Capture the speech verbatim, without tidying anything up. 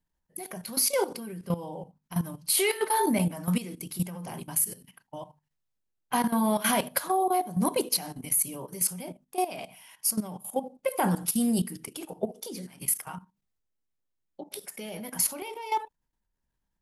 なんか年を取ると、あの、中顔面が伸びるって聞いたことあります？なんかこう、あの、はい、顔がやっぱ伸びちゃうんですよ。で、それって、その、ほっぺたの筋肉って結構大きいじゃないですか。大きくて、なんかそれがやっ